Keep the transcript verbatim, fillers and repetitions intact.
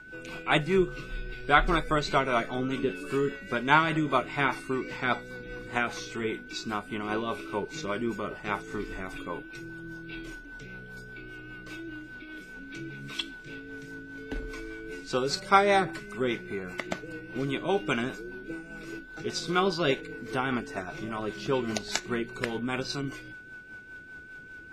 I do, back when I first started, I only did fruit, but now I do about half fruit, half half straight snuff. You know, I love Coke, so I do about half fruit, half Coke. So this Kayak grape here, when you open it, it smells like Dimetapp, you know, like children's grape cold medicine.